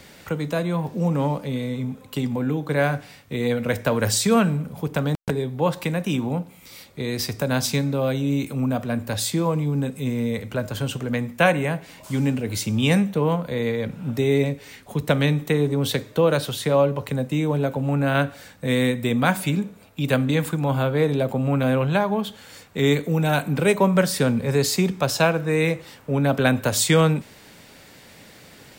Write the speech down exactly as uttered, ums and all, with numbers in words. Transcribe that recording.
Propietarios, uno eh, que involucra eh, restauración justamente de bosque nativo. Eh, se están haciendo ahí una plantación y una eh, plantación suplementaria y un enriquecimiento eh, de justamente de un sector asociado al bosque nativo en la comuna eh, de Mafil, y también fuimos a ver en la comuna de Los Lagos eh, una reconversión, es decir, pasar de una plantación